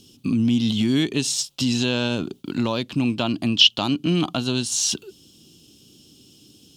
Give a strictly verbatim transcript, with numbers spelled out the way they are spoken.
Milieu ist diese Leugnung dann entstanden? Also es